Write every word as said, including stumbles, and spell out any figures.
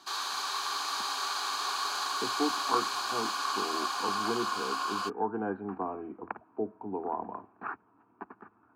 The Folk Arts Council of Winnipeg is the organizing body of Folklorama.